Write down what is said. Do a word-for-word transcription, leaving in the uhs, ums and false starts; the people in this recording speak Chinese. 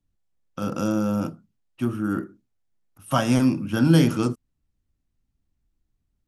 呃呃，就是反映人类和